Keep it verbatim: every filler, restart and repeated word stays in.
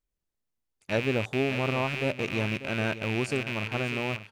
قابل اخوه مره واحده، يعني انا وصلت لمرحله ان هو